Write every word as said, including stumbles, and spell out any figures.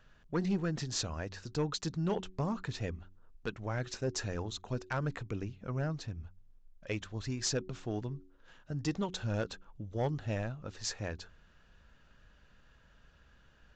When he went inside, the dogs did not bark at him, but wagged their tails quite amicably around him, ate what he set before them, and did not hurt one hair of his head.